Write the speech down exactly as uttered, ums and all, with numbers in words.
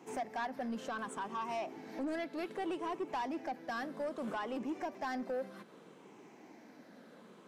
सरकार पर निशाना साधा है। उन्होंने ट्वीट कर लिखा कि ताली कप्तान को तो गाली भी कप्तान को।